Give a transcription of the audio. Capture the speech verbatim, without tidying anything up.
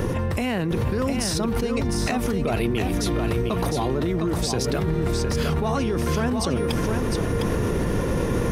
and build and something build everybody something needs, everybody needs, a quality roof, a quality system. roof system. While your friends While are... Your friends are